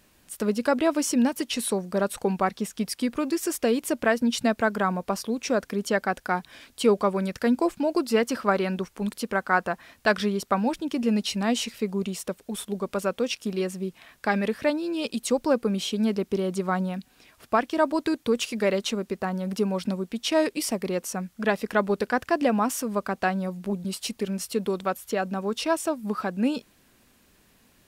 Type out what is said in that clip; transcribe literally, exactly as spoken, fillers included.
пятнадцатого декабря в восемнадцать часов в городском парке «Скитские пруды» состоится праздничная программа по случаю открытия катка. Те, у кого нет коньков, могут взять их в аренду в пункте проката. Также есть помощники для начинающих фигуристов, услуга по заточке лезвий, камеры хранения и теплое помещение для переодевания. В парке работают точки горячего питания, где можно выпить чаю и согреться. График работы катка для массового катания в будни с четырнадцати до двадцати одного часа, в выходные